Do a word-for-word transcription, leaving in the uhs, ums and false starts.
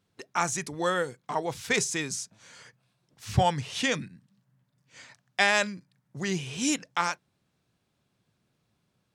as it were, our faces from him, and we hid at